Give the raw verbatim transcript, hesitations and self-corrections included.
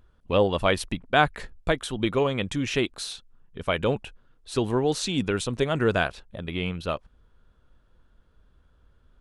Well, if I speak back, Pikes will be going in two shakes. If I don't, Silver will see there's something under that, and the game's up.